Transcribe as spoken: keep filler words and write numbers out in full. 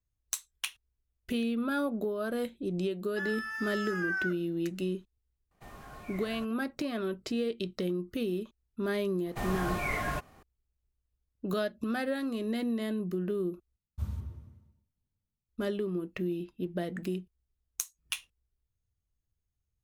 Pii ma ogure idye godi ma lum otwi iwigi gweng matino tye iteng pii ma inget nam got ma rangine nen bulu ma lum otwi ibadgi.